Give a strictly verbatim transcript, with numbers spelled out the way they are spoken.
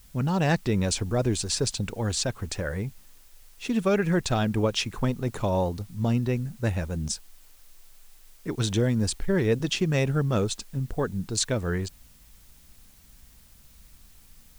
When not acting as her brother's assistant or secretary, she devoted her time to what she quaintly called minding the heavens. It was during this period that she made her most important discoveries.